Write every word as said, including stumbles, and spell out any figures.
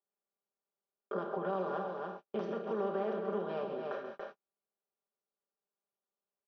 La corol·la és de color verd groguenc.